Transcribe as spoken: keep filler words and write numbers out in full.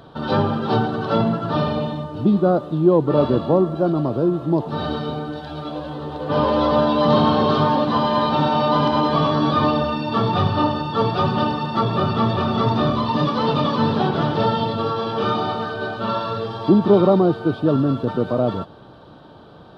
Vida y obra de Wolfgang Amadeus Mozart. Un programa especialmente preparado